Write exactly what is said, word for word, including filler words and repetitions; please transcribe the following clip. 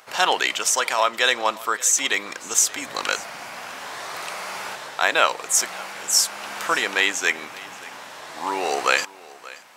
penalty, just like how I'm getting one for exceeding the speed limit. I know, it's a, it's a pretty amazing rule they